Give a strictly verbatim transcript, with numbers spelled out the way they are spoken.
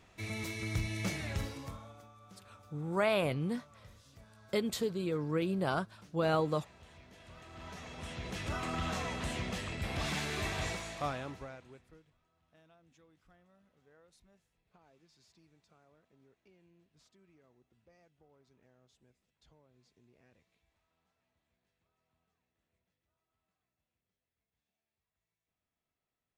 ran into the arena while the... Hi, I'm Brad Whitford. And I'm Joey Kramer of Aerosmith. Hi, this is Steven Tyler, and you're in the studio with the bad boys in Aerosmith, Toys in the Attic.